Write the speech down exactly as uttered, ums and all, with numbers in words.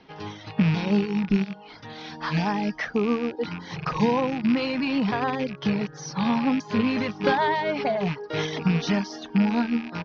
Maybe I could cope, maybe I'd get some sleep if I had just one